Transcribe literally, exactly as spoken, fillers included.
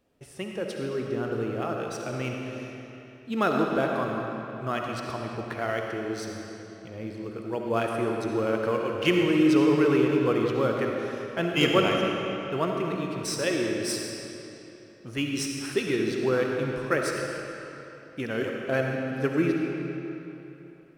I think that's really down to the artist. I mean, you might look back on nineties comic book characters, and you know, you look at Rob Liefeld's work, or, or Jim Lee's, or really anybody's work, and, and the, one, the one thing that you can say is these figures were impressive, you know, and the reason